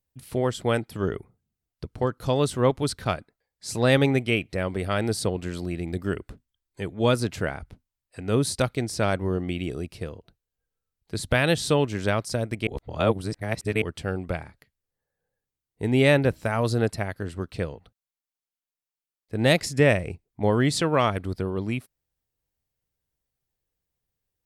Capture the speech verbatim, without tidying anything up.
force went through. The portcullis rope was cut, slamming the gate down behind the soldiers leading the group. It was a trap, and those stuck inside were immediately killed. The Spanish soldiers outside the gate were turned back. In the end, a thousand attackers were killed. The next day, Maurice arrived with a relief